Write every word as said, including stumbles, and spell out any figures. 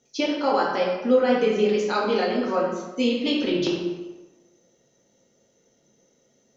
Ĉirkaŭataj pluraj deziris aŭdi la lingvon, scii pli pri ĝi.